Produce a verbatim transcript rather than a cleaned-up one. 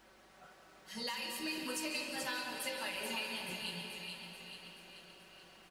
Life में मुझे नहीं पता मुझसे पढ़े हैं या नहीं।